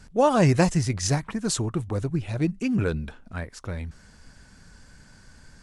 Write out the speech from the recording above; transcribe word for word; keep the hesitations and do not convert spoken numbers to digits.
"Why, that is exactly the sort of weather we have in England," I exclaimed.